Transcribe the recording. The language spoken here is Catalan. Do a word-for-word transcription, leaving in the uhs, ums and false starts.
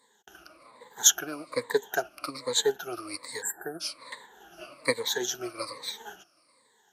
Es creu que aquest cactus va ser introduït i estès per ocells migradors.